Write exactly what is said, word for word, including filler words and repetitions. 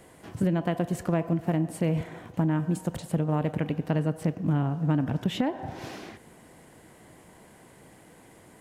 zde na této tiskové konferenci pana místopředsedu vlády pro digitalizaci Ivana Bartoše.